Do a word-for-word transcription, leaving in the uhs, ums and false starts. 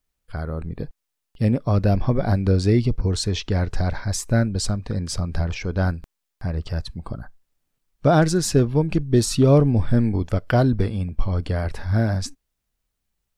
قرار میده. یعنی آدم‌ها به اندازه‌ای که پرسشگرتر هستن به سمت انسان‌تر شدن حرکت میکنن. و عرض سوم که بسیار مهم بود و قلب این پاگرد هست،